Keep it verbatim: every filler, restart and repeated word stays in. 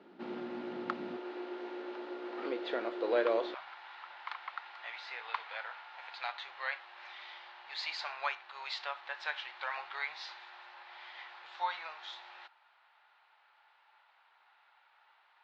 Let me turn off the light also. Maybe see a little better if it's not too bright. You see some white gooey stuff. That's actually thermal grease. Before you